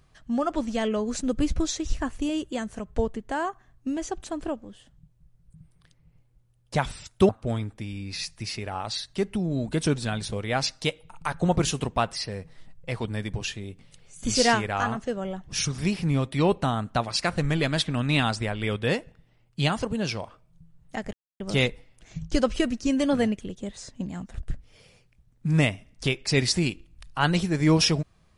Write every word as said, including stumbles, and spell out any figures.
Μόνο από διαλόγους συνειδητοποιείς πως έχει χαθεί η ανθρωπότητα μέσα από τους ανθρώπους. Και αυτό το point της, της σειράς και, του, και της original ιστορίας και ακόμα περισσότερο πάτησε, έχω την εντύπωση, στη η σειρά, σειρά αναμφίβολα. Σου δείχνει ότι όταν τα βασικά θεμέλια μιας κοινωνίας διαλύονται, οι άνθρωποι είναι ζώα. Ακριβώς. Και, και το πιο επικίνδυνο δεν είναι οι clickers, είναι οι άνθρωποι. Ναι, και ξέρεις τι, αν έχετε δει όσοι έχουν